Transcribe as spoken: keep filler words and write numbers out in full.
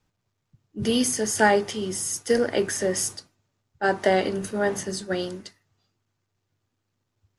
These societies still exist, but their influence has waned.